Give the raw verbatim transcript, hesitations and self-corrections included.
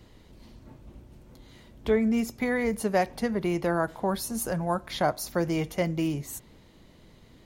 During these periods of activity there are courses and workshops for the attendees.